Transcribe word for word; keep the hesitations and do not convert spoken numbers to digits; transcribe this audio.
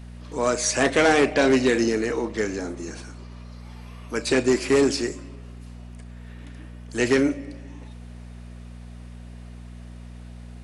और सैकड़ा इट्टां भी जड़ियां ने वो गिर जांदियां सन। बच्चे दी खेल सी, लेकिन